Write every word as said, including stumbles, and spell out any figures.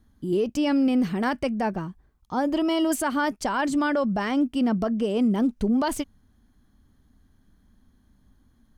ಎ.ಟಿ.ಎಂ.ನಿಂದ್ ಹಣ ತೆಗ್ದಾಗ ಅದ್ರ್ ಮೇಲೂ ಸಹ ಚಾರ್ಜ್ ಮಾಡೋ ಬ್ಯಾಂಕಿನ ಬಗ್ಗೆ ನಂಗ್ ತುಂಬಾ ಸಿಟ್.